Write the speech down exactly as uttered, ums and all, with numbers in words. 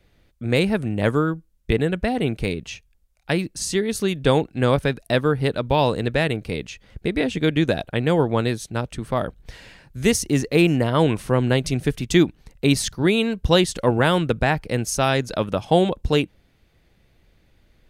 may have never been in a batting cage. I seriously don't know if I've ever hit a ball in a batting cage. Maybe I should go do that. I know where one is not too far. This is a noun from nineteen fifty-two. A screen placed around the back and sides of the home plate